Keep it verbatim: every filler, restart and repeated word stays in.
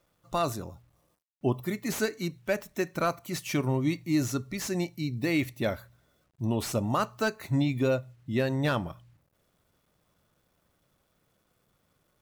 пазила. Открити са и пет тетрадки с чернови и записани идеи в тях, но самата книга я няма.